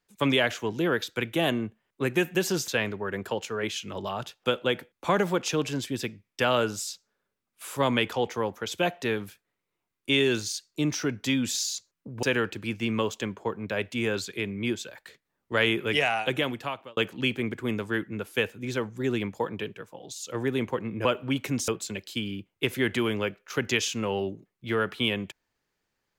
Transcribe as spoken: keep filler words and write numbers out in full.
from the actual lyrics. But again, like th- this is saying the word enculturation a lot, but like part of what children's music does from a cultural perspective is introduce what is considered to be the most important ideas in music, right? Like, yeah. again, we talk about like leaping between the root and the fifth. These are really important intervals, are really important, but we can notes in a key if you're doing like traditional European